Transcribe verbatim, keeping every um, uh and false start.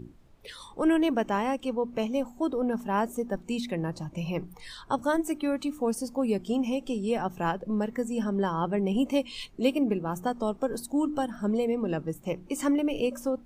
उन्होंने बताया कि वो पहले खुद उन अफराद से तफ्तीश करना चाहते हैं। अफगान सिक्योरिटी फोर्सेस को यकीन है कि ये अफराद मरकजी हमला आवर नहीं थे, लेकिन बिलवास्ता तौर पर स्कूल पर हमले में मुलव्विस थे। इस हमले में एक सौ